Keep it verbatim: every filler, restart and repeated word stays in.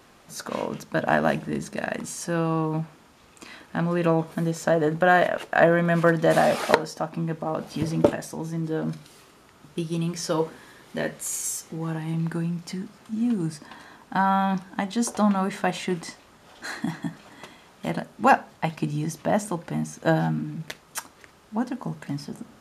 skulls, but I like these guys, so I'm a little undecided. But I I remember that I, I was talking about using pestles in the beginning, so that's what I am going to use. Um, I just don't know if I should. Well, I could use pastel pencil, um, watercolor pencil,